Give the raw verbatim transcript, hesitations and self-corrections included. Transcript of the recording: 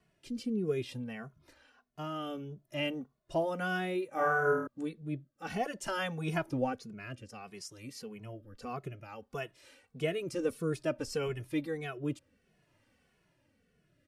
continuation there. Um, and Paul and I are, we, we ahead of time, we have to watch the matches, obviously, so we know what we're talking about. But getting to the first episode and figuring out which